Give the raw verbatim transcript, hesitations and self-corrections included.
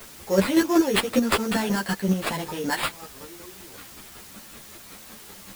ごじゅうごの遺跡の存在が確認されています。